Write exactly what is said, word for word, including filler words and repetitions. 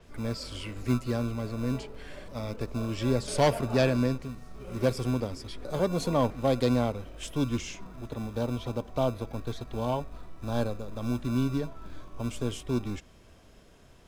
Nesses vinte anos, mais ou menos, a tecnologia sofre diariamente diversas mudanças. A Rádio Nacional vai ganhar estúdios ultramodernos adaptados ao contexto atual, na era da, da multimídia. Vamos ter estúdios